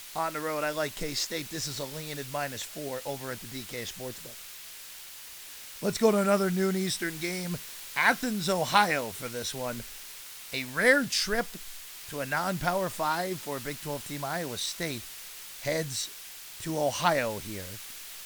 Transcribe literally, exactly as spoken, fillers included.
On the road, I like K-State. This is a lean at minus four over at the D K Sportsbook. Let's go to another noon Eastern game. Athens, Ohio for this one. A rare trip to a non-Power five for a Big twelve team. Iowa State heads to Ohio here.